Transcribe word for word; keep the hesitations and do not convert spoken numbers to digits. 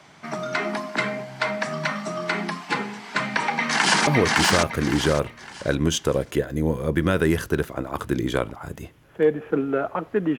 ما هو اتفاق الإيجار المشترك يعني وبماذا يختلف عن عقد الإيجار العادي؟ سيدي، في عقد